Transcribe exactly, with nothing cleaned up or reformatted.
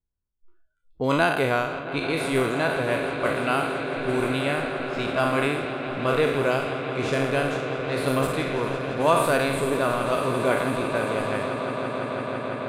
ਉਨ੍ਹਾਂ ਕਿਹਾ ਕਿ ਇਸ ਯੋਜਨਾ ਤਹਿਤ ਪਟਨਾ, ਪੂਰਨੀਆ, ਸੀਤਾਮੜ੍ਹੀ, ਮਧੇਪੁਰਾ, ਕਿਸ਼ਨਗੰਜ ਤੇ ਸਮਸਤੀਪੁਰ ਬਹੁਤ ਸਾਰੀਆਂ ਸੁਵਿਧਾਵਾਂ ਦਾ ਉਦਘਾਟਨ ਕੀਤਾ ਗਿਆ ਹੈ।